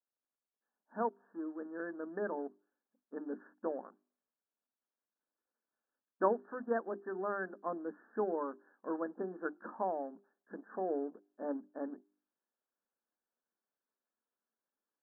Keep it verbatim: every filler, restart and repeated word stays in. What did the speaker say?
helps you when you're in the middle in the storm. Don't forget what you learned on the shore or when things are calm, controlled, and, and